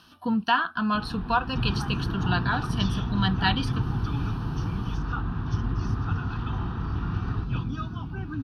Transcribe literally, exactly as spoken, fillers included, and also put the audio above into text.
comptar amb el suport d'aquests textos legals sense comentaris que